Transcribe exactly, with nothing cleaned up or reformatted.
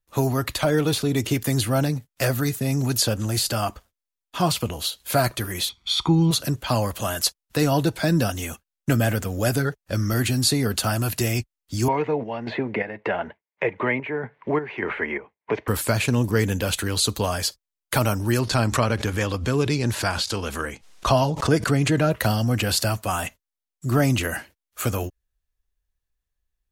who work tirelessly to keep things running, everything would suddenly stop. Hospitals, factories, schools, and power plants, they all depend on you. No matter the weather, emergency, or time of day, you're the ones who get it done. At Grainger, we're here for you with professional-grade industrial supplies. Count on real-time product availability and fast delivery. Call, click Grainger dot com, or just stop by. Grainger, for the